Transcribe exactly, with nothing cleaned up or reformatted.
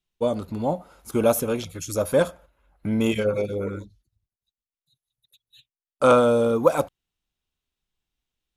Ouais, à un autre moment. Parce que là, c'est vrai que j'ai quelque chose à faire. Mais euh, euh, ouais,